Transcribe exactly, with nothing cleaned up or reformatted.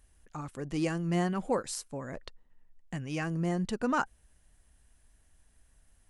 offered the young men a horse for it, and the young men took him up.